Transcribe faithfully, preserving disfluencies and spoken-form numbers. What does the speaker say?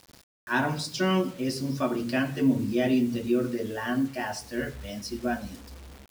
Armstrong es un fabricante mobiliario interior de Lancaster, Pensilvania.